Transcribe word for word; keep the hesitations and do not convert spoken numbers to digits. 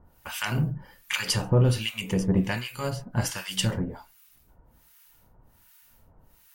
Tarzán rechazó los límites británicos hasta dicho río.